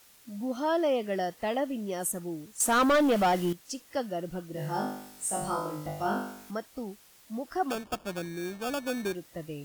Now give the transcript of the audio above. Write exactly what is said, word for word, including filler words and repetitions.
ಗುಹಾಲಯಗಳ ತಳವಿನ್ಯಾಸವು ಸಾಮಾನ್ಯವಾಗಿ ಚಿಕ್ಕ ಗರ್ಭಗೃಹ, ಸಭಾಮಂಟಪ ಮತ್ತು ಮುಖಮಂಟಪವನ್ನು ಒಳಗೊಂಡಿರುತ್ತದೆ.